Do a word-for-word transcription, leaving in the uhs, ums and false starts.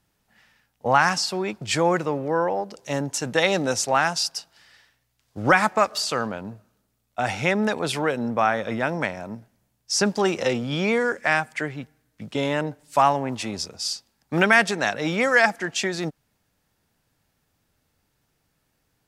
Last week, joy to the world. And today in this last wrap-up sermon, a hymn that was written by a young man simply a year after he began following Jesus. I mean, imagine that. A year after choosing